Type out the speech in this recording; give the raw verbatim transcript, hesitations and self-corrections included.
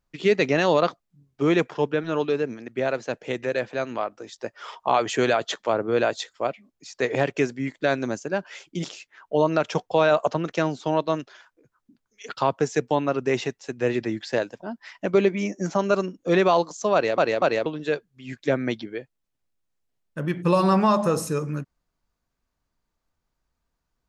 Türkiye'de genel olarak böyle problemler oluyor değil mi? Hani bir ara mesela P D R falan vardı işte. Abi şöyle açık var, böyle açık var. İşte herkes bir yüklendi mesela. İlk olanlar çok kolay atanırken sonradan K P S S puanları dehşet derecede yükseldi falan. Yani böyle bir insanların öyle bir algısı var ya, var ya, var ya olunca bir yüklenme gibi. Ya bir planlama hatası